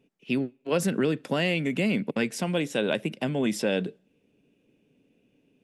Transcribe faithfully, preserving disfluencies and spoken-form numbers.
he wasn't really playing a game. Like somebody said it, I think Emily said